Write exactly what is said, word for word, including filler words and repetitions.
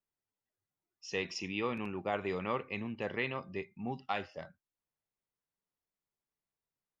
Se exhibió en un lugar de honor en un terreno de Mud Island.